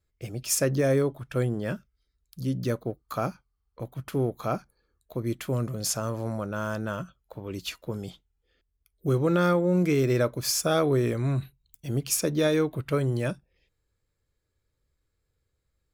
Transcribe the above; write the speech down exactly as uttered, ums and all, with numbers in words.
emikisa gyayo okutonnya gijja kukka okutuuka ku bitundu nsanvu mu munaana ku buli kikumi. We bunaawungeerera ku ssaawa emu emikisa gyayo okutonnya